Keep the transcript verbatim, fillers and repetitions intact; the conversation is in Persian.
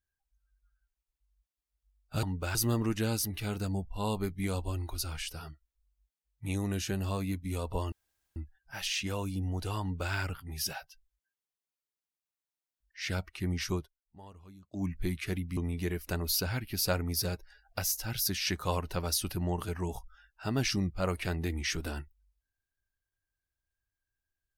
هم بزمم رو جزم کردم و پا به بیابان گذاشتم. میون شنهای بیابان اشیایی مدام برق میزد. شب که میشد مارهای غول پیکری بیرون میگرفتن و سحر که سر میزد از ترس شکار توسط مرغ رخ همشون پراکنده میشدن.